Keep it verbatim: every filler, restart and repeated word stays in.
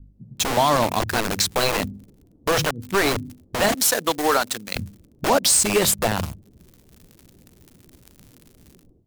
Tomorrow I'll kind of explain it. Verse number three, then said the Lord unto me, what seest thou?